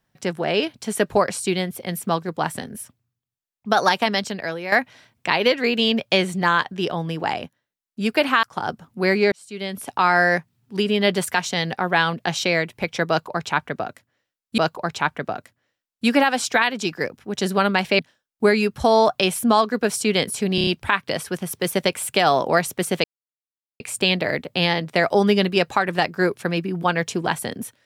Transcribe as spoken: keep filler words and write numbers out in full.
way to support students in small group lessons. But like I mentioned earlier, guided reading is not the only way. You could have a club where your students are leading a discussion around a shared picture book or chapter book, book or chapter book. You could have a strategy group, which is one of my favorites, where you pull a small group of students who need practice with a specific skill or a specific standard, and they're only going to be a part of that group for maybe one or two lessons.